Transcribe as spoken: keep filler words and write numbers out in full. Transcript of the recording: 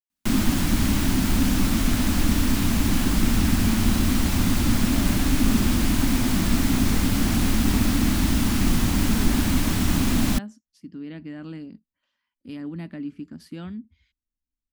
Si tuviera que darle eh, alguna calificación,